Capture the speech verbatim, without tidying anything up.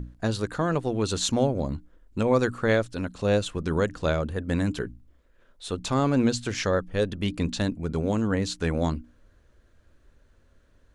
As the carnival was a small one, no other craft in a class with the Red Cloud had been entered, so Tom and Mister Sharp had to be content with the one race they won.